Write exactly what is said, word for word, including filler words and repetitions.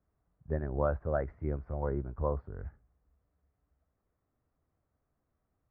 than it was to like see him somewhere even closer.